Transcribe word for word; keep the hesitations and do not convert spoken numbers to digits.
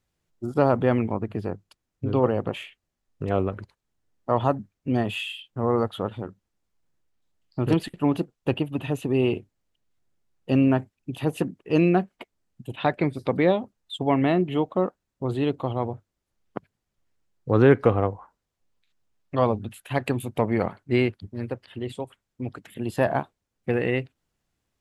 الذهب بيعمل معجزات. دور يا باشا. يلا بينا. او حد ماشي، هقول لك سؤال حلو. لما تمسك ريموت التكييف بتحس بايه؟ انك بتحس بانك بتتحكم في الطبيعة. سوبرمان، جوكر، وزير الكهرباء. وزير الكهرباء. غلط، بتتحكم في الطبيعة. ليه؟ لان انت بتخليه سخن، ممكن تخليه ساقع كده. ايه؟